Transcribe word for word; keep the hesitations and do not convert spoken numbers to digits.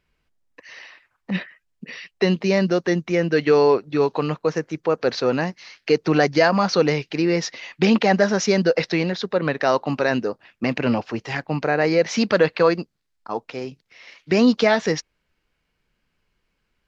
Te entiendo, te entiendo. Yo, yo conozco ese tipo de personas que tú las llamas o les escribes, ven, ¿qué andas haciendo? Estoy en el supermercado comprando. Ven, pero no fuiste a comprar ayer. Sí, pero es que hoy. Ah, ok. Ven, ¿y qué haces?